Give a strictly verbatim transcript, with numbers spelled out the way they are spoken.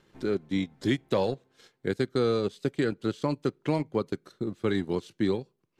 die drietal, het ek 'n stukkie interessante klank wat ek vir u wil speel.